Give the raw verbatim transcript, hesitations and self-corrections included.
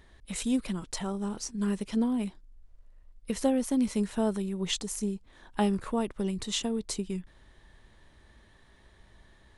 If you cannot tell that, neither can I. If there is anything further you wish to see, I am quite willing to show it to you.